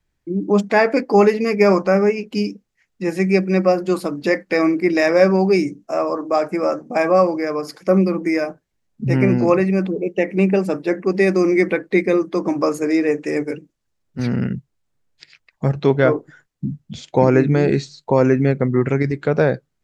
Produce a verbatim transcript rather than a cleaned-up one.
उस टाइप के कॉलेज में क्या होता है भाई कि जैसे कि अपने पास जो सब्जेक्ट है उनकी लैब वैब हो गई और बाकी बात वाइवा हो गया, बस खत्म कर दिया। लेकिन हम्म। कॉलेज में थोड़े टेक्निकल सब्जेक्ट होते हैं तो उनके प्रैक्टिकल तो कंपलसरी रहते हैं फिर। हम्म। और तो क्या, तो कॉलेज में, हम्म, इस कॉलेज में कंप्यूटर की दिक्कत है,